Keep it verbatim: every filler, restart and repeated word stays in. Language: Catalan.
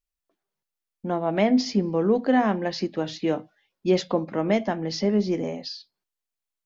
Novament s'involucra amb la situació i es compromet amb les seves idees.